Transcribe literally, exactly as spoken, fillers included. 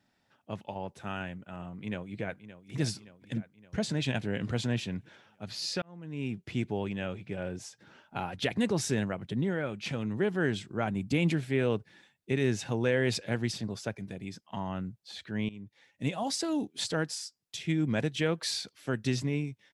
of all time. Um, you know, you got, you know, he does impersonation after impersonation of so many people. You know, he goes uh, Jack Nicholson, Robert De Niro, Joan Rivers, Rodney Dangerfield. It is hilarious every single second that he's on screen. And he also starts two meta jokes for Disney